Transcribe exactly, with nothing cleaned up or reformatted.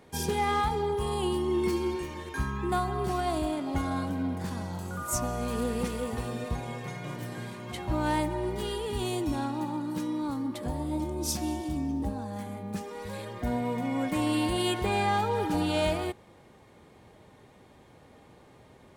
双影拢为人头做，春意浓，春心暖，雾里流言。